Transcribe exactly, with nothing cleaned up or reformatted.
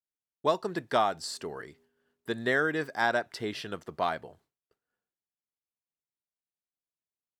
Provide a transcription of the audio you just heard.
Welcome to God's Story, the narrative adaptation of the Bible.